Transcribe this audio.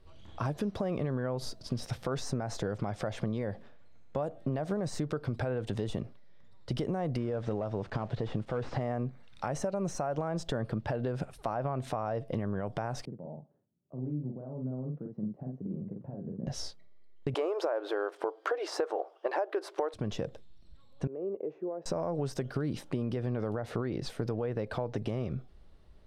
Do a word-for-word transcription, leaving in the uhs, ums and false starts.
I've been playing intramurals since the first semester of my freshman year, but never in a super competitive division. To get an idea of the level of competition firsthand, I sat on the sidelines during competitive five on five intramural basketball, a league well known for its intensity and competitiveness. The games I observed were pretty civil and had good sportsmanship. The main issue I saw was the grief being given to the referees for the way they called the game.